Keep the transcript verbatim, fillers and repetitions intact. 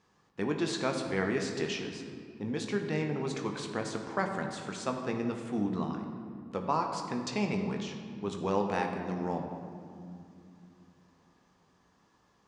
They would discuss various dishes, and Mister Damon was to express a preference for something in the food line, the box containing which was well back in the room.